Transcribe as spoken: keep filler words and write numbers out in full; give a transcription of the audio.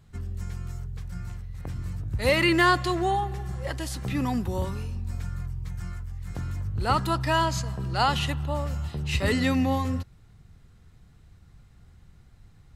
Eri nato uomo e adesso più non vuoi. La tua casa lascia e poi scegli un mondo